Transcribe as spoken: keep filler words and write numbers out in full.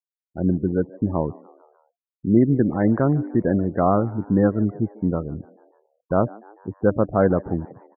einem besetzten Haus. Neben dem Eingang steht ein Regal mit mehreren Kisten darin. Das ist der Verteilerpunkt.